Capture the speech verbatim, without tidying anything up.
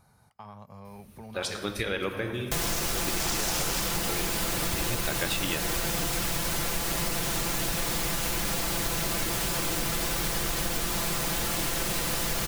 a uh, por una... La secuencia del opening Takashiya.